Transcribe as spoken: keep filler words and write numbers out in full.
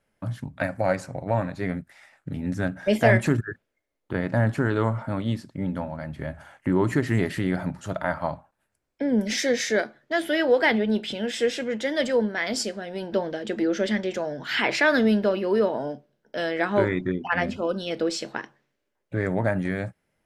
啊什么？哎呀，不好意思，我忘了这个名字，没事儿。但是确实对，但是确实都是很有意思的运动，我感觉旅游确实也是一个很不错的爱好。嗯，是是。那所以我感觉你平时是不是真的就蛮喜欢运动的？就比如说像这种海上的运动，游泳，呃，然后对对对打篮球，你也都喜欢。对，我感觉。